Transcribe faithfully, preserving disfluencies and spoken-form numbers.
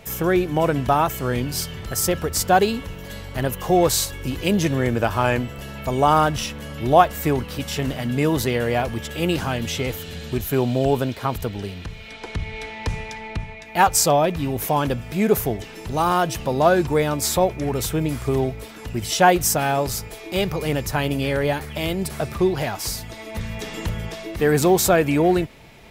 Three modern bathrooms, a separate study, and of course the engine room of the home, the large, light-filled kitchen and meals area which any home chef would feel more than comfortable in. Outside you will find a beautiful, large, below-ground saltwater swimming pool with shade sails, ample entertaining area and a pool house. There is also the all